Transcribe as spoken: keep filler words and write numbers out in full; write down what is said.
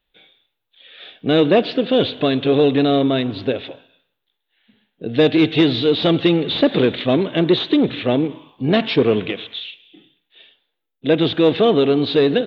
Now, that's the first point to hold in our minds, therefore, that it is something separate from and distinct from natural gifts. Let us go further and say that